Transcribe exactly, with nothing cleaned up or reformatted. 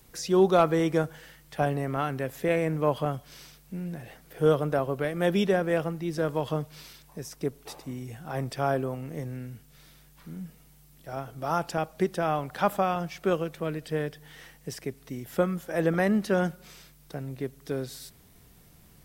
Yoga-Wege, Teilnehmer an der Ferienwoche hören darüber immer wieder während dieser Woche. Es gibt die Einteilung in ja, Vata, Pitta und Kapha Spiritualität. Es gibt die fünf Elemente. Dann gibt es